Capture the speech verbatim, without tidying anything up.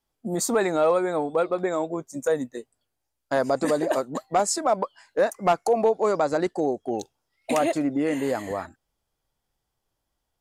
Misu balinga babenga babenga ngo tinsanité. Eh bato bali basi ba ba kombo oyo bazali ko ko kwa tulibiende yango wana.